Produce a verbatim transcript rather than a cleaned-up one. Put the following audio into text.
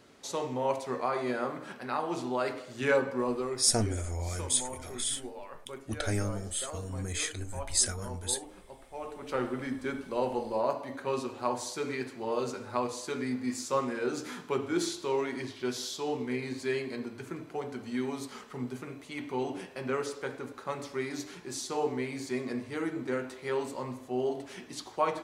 Some martyr I am, and I was like, yeah, brother. Sam wywołałem swój los. Utajoną swą myśl wypisałem bez... which I really did love a lot because of how silly it was and how silly the sun is, but this story is just so amazing, and the different point of views from different people and their respective countries is so amazing, and hearing their tales unfold is quite